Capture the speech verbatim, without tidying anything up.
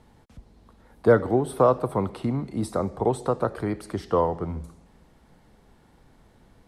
Der Großvater von Kim ist an Prostatakrebs gestorben.